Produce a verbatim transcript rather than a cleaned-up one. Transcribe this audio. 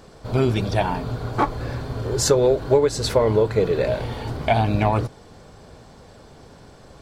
moving time. So where was this farm located at? Uh, north.